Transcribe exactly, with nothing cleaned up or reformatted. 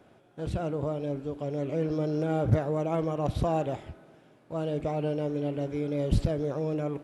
نسأله أن يرزقنا العلم النافع والعمل الصالح، وأن يجعلنا من الذين يستمعون